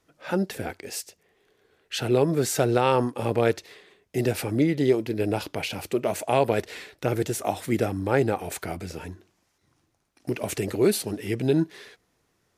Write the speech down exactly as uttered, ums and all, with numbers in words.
Handwerk ist. Shalom v'Salam, Arbeit in der Familie und in der Nachbarschaft und auf Arbeit, da wird es auch wieder meine Aufgabe sein. Und auf den größeren Ebenen